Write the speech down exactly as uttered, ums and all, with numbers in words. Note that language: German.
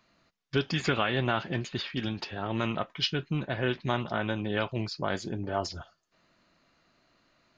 Wird diese Reihe nach endlich vielen Termen abgeschnitten, erhält man eine Näherungsweise Inverse.